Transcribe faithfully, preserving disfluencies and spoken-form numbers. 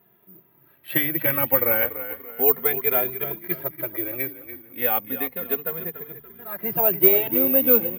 शहीद कहना पड़ रहा है, वोट बैंक की राजनीति में किस हद तक गिरेंगे ये आप भी देखें और जनता भी देखें। आखिरी सवाल, जेएनयू में जो